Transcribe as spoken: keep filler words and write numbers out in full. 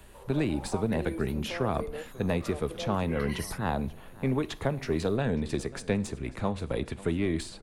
The leaves of an evergreen shrub, a native of China and Japan, in which countries alone it is extensively cultivated for use.